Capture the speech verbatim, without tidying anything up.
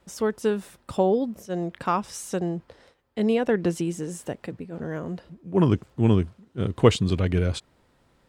sorts of colds and coughs and any other diseases that could be going around. One of the one of the uh, questions that I get asked